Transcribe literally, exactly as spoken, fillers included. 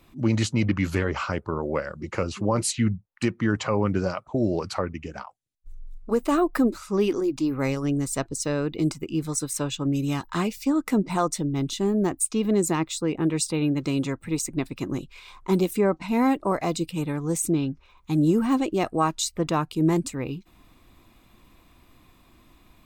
we just need to be very hyper aware, because once you dip your toe into that pool, it's hard to get out. Without completely derailing this episode into the evils of social media, I feel compelled to mention that Stephen is actually understating the danger pretty significantly. And if you're a parent or educator listening and you haven't yet watched the documentary,